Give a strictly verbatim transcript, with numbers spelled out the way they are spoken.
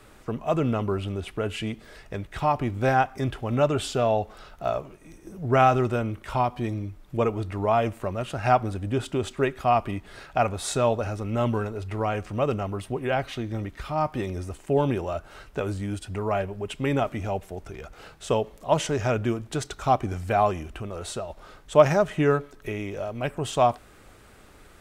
from other numbers in the spreadsheet and copy that into another cell uh, rather than copying what it was derived from. That's what happens if you just do a straight copy out of a cell that has a number in it that's derived from other numbers. What you're actually going to be copying is the formula that was used to derive it, which may not be helpful to you. So I'll show you how to do it just to copy the value to another cell. So I have here a uh, Microsoft